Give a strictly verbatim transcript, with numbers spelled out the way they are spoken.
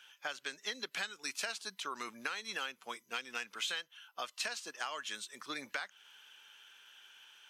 has been independently tested to remove ninety-nine point nine nine percent of tested allergens, including bacteria.